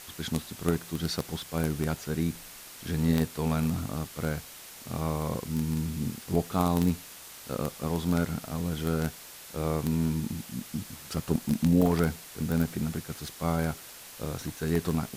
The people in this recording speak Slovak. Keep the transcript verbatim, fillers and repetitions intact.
úspešnosti projektu, že sa pospájajú viacerí, že nie je to len pre lokálny rozmer, ale že sa to môže, ten benefit napríklad sa spája, síce je to na